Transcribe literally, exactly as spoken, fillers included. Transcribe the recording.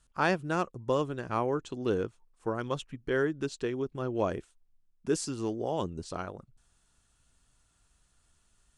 I have not above an hour to live, for I must be buried this day with my wife. This is the law in this island.